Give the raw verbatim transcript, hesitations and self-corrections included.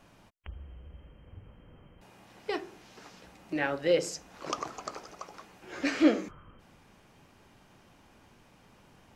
Yeah. Now this.